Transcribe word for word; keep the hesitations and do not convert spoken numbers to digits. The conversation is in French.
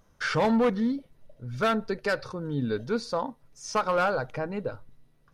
Champ Maudit, vingt-quatre mille deux cents Sarlat-la-Canéda